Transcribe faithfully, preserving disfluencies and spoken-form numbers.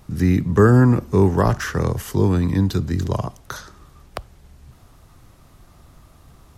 the Burn Oratra flowing into the loch.